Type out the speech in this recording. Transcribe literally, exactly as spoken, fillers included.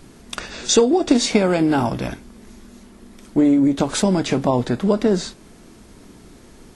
So what is here and now then? We, we talk so much about it. What is